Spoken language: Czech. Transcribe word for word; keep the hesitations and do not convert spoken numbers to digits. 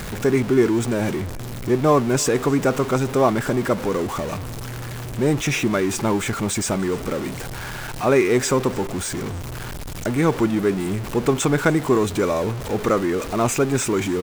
u kterých byly různé hry. Jednoho dne se Ekovi tato kazetová mechanika porouchala. Nejen Češi mají snahu všechno si sami opravit, ale i Ek se o to pokusil. A k jeho podivení, po tom co mechaniku rozdělal, opravil a následně složil,